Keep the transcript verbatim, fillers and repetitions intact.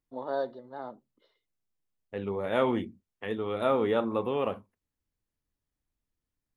مهاجم، نعم. حلو قوي. حلو قوي، يلا دورك.